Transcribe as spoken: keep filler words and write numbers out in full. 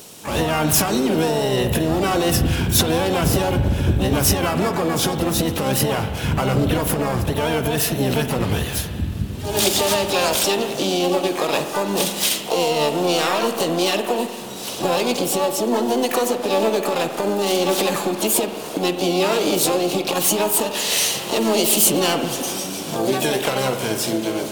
Eh, al salir de tribunales, Soledad y Nacier, eh, Nacier habló con nosotros y esto decía a los micrófonos de Caballero tres y el resto de los medios. Emitió la declaración y es lo que corresponde. Eh, ni ahora, hasta el miércoles. La verdad que quisiera decir un montón de cosas, pero es lo que corresponde y lo que la justicia me pidió y yo dije que así va a ser. Es muy difícil nada más. ¿Pudiste descargarte simplemente?